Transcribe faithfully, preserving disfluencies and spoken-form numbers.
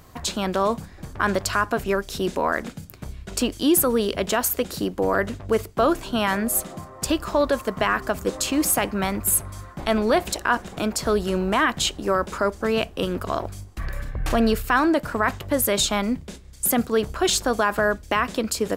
handle on the top of your keyboard. To easily adjust the keyboard, with both hands, take hold of the back of the two segments and lift up until you match your appropriate angle. When you've found the correct position, simply push the lever back into the